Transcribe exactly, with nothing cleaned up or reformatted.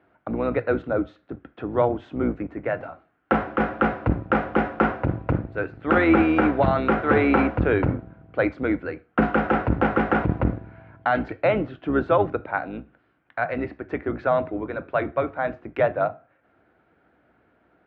And we want to get those notes to, to roll smoothly together. So it's three, one, three, two, played smoothly. And to end, to resolve the pattern, uh, in this particular example, we're going to play both hands together